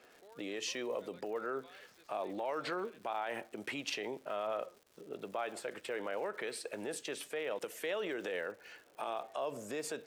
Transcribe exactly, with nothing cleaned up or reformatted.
the issue of the border uh, larger by impeaching uh, the Biden Secretary Mayorkas, and this just failed. The failure there uh, of this